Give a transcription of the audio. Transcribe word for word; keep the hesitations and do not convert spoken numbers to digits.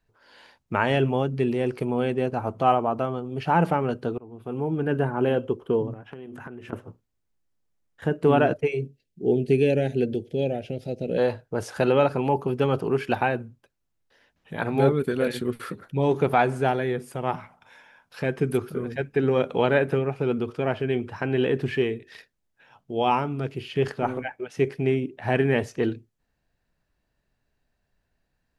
معايا المواد اللي هي الكيماوية ديت احطها على بعضها، مش عارف اعمل التجربة. فالمهم نده عليا الدكتور عشان يمتحني شفوي. خدت مم. ورقتي وقمت جاي رايح للدكتور عشان خاطر ايه، بس خلي بالك الموقف ده ما تقولوش لحد. يعني لا ما موقف تقلقش. موقف عزيز عليا الصراحة. خدت الدكتور، اه. خدت الو- ورقتي ورحت للدكتور عشان يمتحني، لقيته شيخ. وعمك الشيخ راح اه. رايح ماسكني هاريني أسئلة.